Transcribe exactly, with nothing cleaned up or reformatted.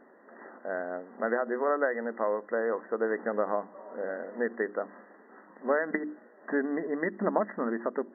Eh, men vi hade ju våra lägen i powerplay också där vi kunde ha eh, nyttigt. Det var en bit i mitten av matchen när vi satt upp